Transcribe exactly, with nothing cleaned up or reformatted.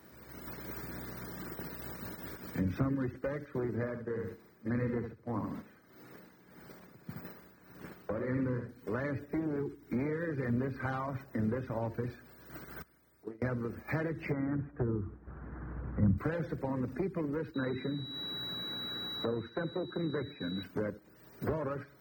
In some respects, we've had uh, many disappointments. But in the last few years in this house, in this office, we have had a chance to impress upon the people of this nation those simple convictions that brought us